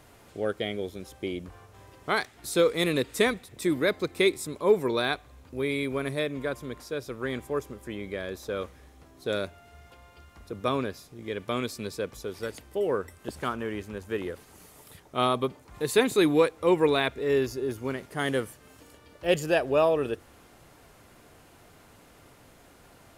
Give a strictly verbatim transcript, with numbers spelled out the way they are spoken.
work angles and speed. All right, so in an attempt to replicate some overlap, we went ahead and got some excessive reinforcement for you guys. So it's a, it's a bonus. You get a bonus in this episode. So that's four discontinuities in this video. Uh, but essentially what overlap is, is when it kind of edge of that weld or the